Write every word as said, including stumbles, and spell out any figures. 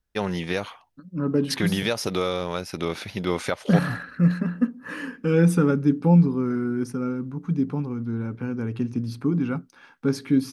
Et en hiver. Euh, bah, du Parce que coup, c- l'hiver, ça doit, ouais, ça doit, il doit faire froid. Euh, ça va dépendre, euh, ça va beaucoup dépendre de la période à laquelle tu es dispo déjà. Parce que